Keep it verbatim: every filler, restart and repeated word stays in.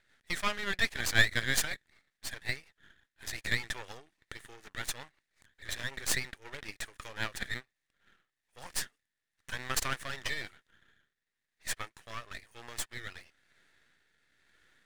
You find me ridiculous, eh, Cahusac? Said he, as he came to a halt before the Breton, whose anger seemed already to have gone out to him. What? Then must I find you? He spoke quietly, almost wearily.